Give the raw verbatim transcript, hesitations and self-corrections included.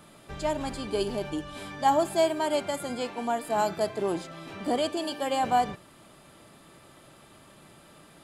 ચર્ચા મચી ગઈ હતી। દાહોદ શહેરમાં રહેતા સંજય કુમાર શાહ ગત રોજ ઘરેથી નીકળ્યા બાદ